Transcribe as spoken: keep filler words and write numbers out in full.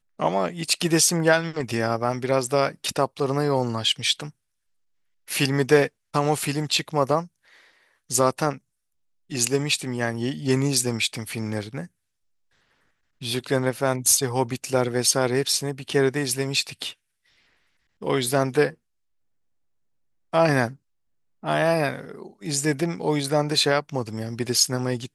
Ama hiç gidesim gelmedi ya. Ben biraz daha kitaplarına yoğunlaşmıştım. Filmi de tam o film çıkmadan zaten izlemiştim yani ye- yeni izlemiştim filmlerini. Yüzüklerin Efendisi, Hobbitler vesaire hepsini bir kere de izlemiştik. O yüzden de aynen aynen izledim. O yüzden de şey yapmadım yani bir de sinemaya